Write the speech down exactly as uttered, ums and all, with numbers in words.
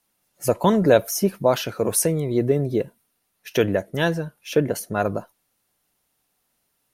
Закон для всіх ваших русинів єдин є: що для князя, що для смерда.